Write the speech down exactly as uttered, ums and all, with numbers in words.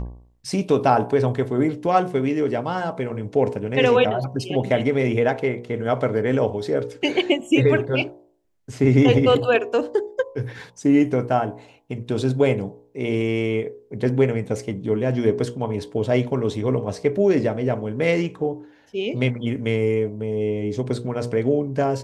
Sí, total, pues aunque fue virtual, fue videollamada, pero no importa, yo Pero bueno, necesitaba pues sí, como que alguien me dijera que, que no iba a perder el ojo, ¿cierto? sí, Entonces, porque estoy todo sí, tuerto. sí, total. Entonces, bueno, eh, entonces, bueno, mientras que yo le ayudé pues como a mi esposa ahí con los hijos lo más que pude, ya me llamó el médico, Sí. me, mi- me, me hizo pues como unas preguntas.